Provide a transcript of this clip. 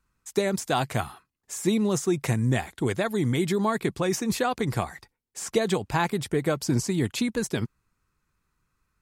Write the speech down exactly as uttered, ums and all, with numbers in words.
Stamps dot com. Seamlessly connect with every major marketplace and shopping cart. Schedule package pickups and see your cheapest and